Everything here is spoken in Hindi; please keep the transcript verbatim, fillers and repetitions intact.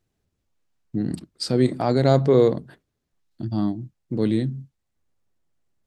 हम्म, सभी अगर आप, हाँ बोलिए।